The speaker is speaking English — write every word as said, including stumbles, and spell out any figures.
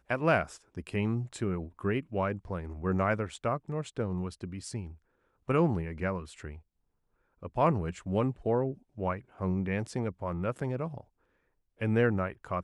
At last they came to a great wide plain, where neither stock nor stone was to be seen, but only a gallows tree, upon which one poor wight hung dancing upon nothing at all. And there night caught